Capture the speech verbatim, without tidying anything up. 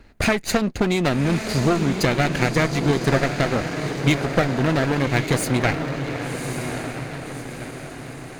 팔천 톤이 넘는 구호 물자가 가자지구에 들어갔다고 미 국방부는 언론에 밝혔습니다.